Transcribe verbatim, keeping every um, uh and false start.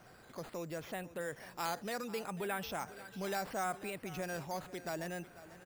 Custodial Center at mayroon ding ambulansya mula sa P N P General Hospital na